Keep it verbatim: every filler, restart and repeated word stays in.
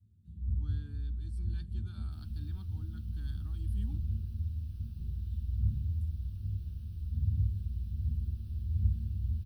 وباذن الله كده اكلمك اقول لك رايي فيهم.